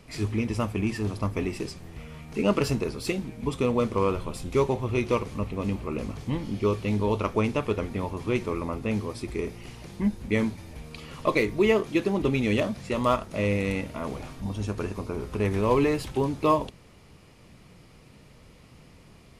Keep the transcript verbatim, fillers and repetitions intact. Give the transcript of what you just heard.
Si sus clientes están felices o están felices, tengan presente eso, ¿sí? Busquen un buen proveedor de hosting. Yo con HostGator no tengo ningún problema. ¿Mm? Yo tengo otra cuenta, pero también tengo HostGator, lo mantengo, así que ¿Mm? bien. Ok, voy a, yo tengo un dominio ya, se llama, eh, ah bueno, no sé si aparece con w w w punto